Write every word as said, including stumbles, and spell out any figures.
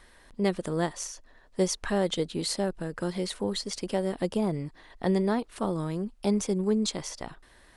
Nevertheless, this perjured usurper got his forces together again, and the night following entered Winchester.